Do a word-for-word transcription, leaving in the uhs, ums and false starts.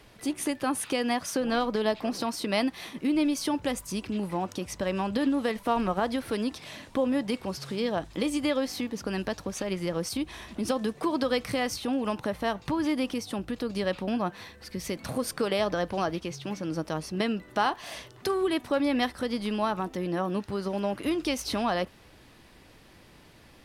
C'est un scanner sonore de la conscience humaine, une émission plastique mouvante qui expérimente de nouvelles formes radiophoniques pour mieux déconstruire les idées reçues, parce qu'on n'aime pas trop ça, les idées reçues. Une sorte de cours de récréation où l'on préfère poser des questions plutôt que d'y répondre, parce que c'est trop scolaire de répondre à des questions, ça ne nous intéresse même pas. Tous les premiers mercredis du mois à vingt et une heures, nous poserons donc une question à la